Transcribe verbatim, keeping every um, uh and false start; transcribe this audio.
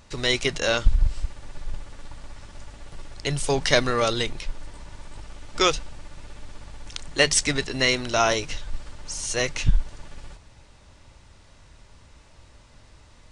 to make it a info camera link. Good. Let's give it a name like sec